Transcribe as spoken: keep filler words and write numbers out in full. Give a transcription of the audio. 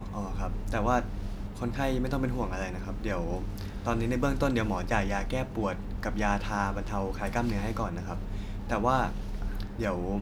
อ๋อครับแต่ว่าคนไข้ไม่ต้องเป็นห่วงอะไรนะครับเดี๋ยวตอนนี้ในเบื้องต้นเดี๋ยวหมอจ่ายยาแก้ปวดกับยาทาบรรเทาคลายกล้ามเนื้อให้ก่อนนะครับแต่ว่าเดี๋ยว